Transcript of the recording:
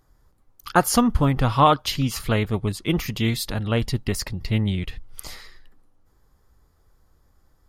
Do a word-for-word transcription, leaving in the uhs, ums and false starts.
At some point a hard cheese flavour was introduced and later discontinued.